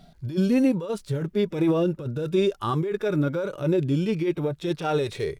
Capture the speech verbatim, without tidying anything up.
દિલ્હીની બસ ઝડપી પરિવહન પદ્ધતિ આંબેડકર નગર અને દિલ્હી ગેટ વચ્ચે ચાલે છે.